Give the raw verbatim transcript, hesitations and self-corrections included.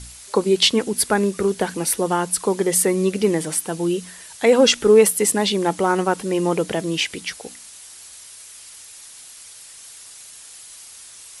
Jako věčně ucpaný průtah na Slovácko, kde se nikdy nezastavují a jehož průjezd si snažím naplánovat mimo dopravní špičku.